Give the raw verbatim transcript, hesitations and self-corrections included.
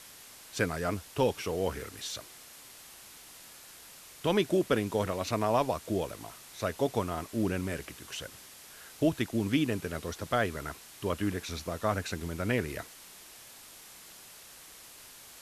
sen ajan talk show-ohjelmissa. Tommy Cooperin kohdalla sana lavakuolema sai kokonaan uuden merkityksen. Huhtikuun viidentenätoista päivänä tuhatyhdeksänsataakahdeksankymmentäneljä